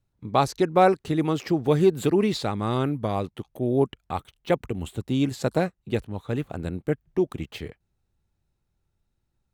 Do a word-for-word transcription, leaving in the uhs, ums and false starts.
Basket بال کھیلہِ منٛز چھُ وٲحد ضروری سامان بال تہٕ کورٹ، اکھ چپٹہٕ مستطیل سطح یتھ مُخٲلف اندن پٮ۪ٹھ ٹوکرِ چھِ۔